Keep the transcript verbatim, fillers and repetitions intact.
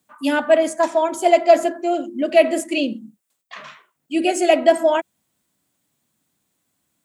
यहाँ पर इसका फॉन्ट सेलेक्ट कर सकते हो. Look at the screen. You can select the font